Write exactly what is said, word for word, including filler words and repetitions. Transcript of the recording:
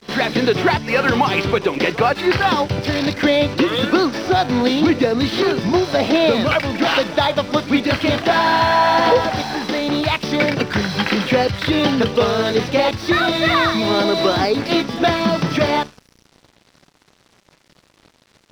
Trapped in the trap the other mice, but don't get caught yourself. Turn the crank, boom, suddenly we're down the chute. Move the hand, the marble drop, the dive, flip, we just can't stop. This is zany action, a crazy contraption, the fun is catching. You wanna bite? It's Mousetrap.